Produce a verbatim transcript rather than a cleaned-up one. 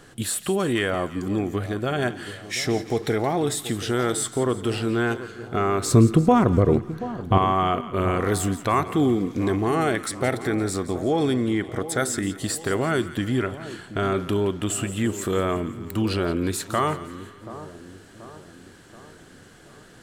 Історія, ну, виглядає, що по тривалості вже скоро дожене е, Санту-Барбару, а е, результату нема, експерти незадоволені, процеси якісь тривають, довіра е, до, до судів е, дуже низька.